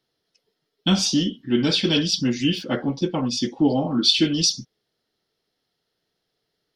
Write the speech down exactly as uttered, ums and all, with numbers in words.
Ainsi, le nationalisme juif a compté parmi ses courants le sionisme.